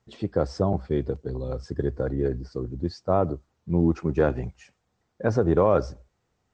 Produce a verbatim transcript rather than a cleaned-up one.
notificação feita pela Secretaria de Saúde do Estado no último dia vinte. Essa virose